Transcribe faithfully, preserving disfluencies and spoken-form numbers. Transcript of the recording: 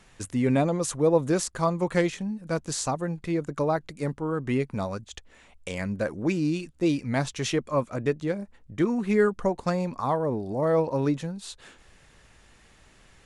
is the unanimous will of this convocation that the sovereignty of the Galactic Emperor be acknowledged, and that we, the Mastership of Aditya, do here proclaim our loyal allegiance